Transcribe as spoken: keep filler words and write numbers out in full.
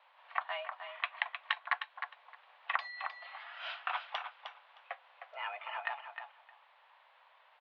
I, I... Now we can hook up, hook up.